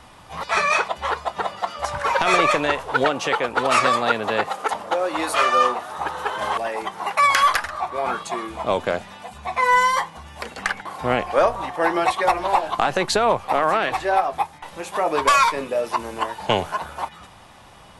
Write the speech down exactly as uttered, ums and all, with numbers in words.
How many can they, one chicken, one hen lay in a day? Well, usually they'll lay one or two. Okay. All right. Well, you pretty much got them all. I think so. All right. Good job. There's probably about ten dozen in there. Hmm.